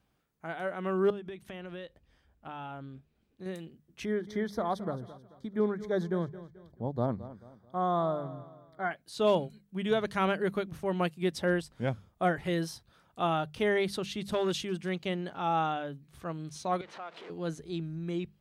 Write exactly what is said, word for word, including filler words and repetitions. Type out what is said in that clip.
I, I'm a really big fan of it. Um, and cheers, cheers to Austin Brothers. Keep doing what you guys are doing. Well done. Um, all right, so we do have a comment real quick before Mikey gets hers. Yeah. Or his. Uh, Carrie, so she told us she was drinking uh, from Saugatuck. It was a maple.